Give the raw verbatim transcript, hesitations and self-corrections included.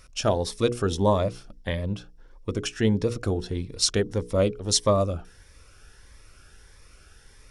Charles fled for his life and, with extreme difficulty, escaped the fate of his father.